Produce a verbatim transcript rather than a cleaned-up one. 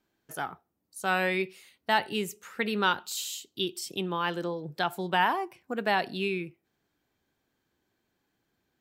So that is pretty much it in my little duffel bag. What about you?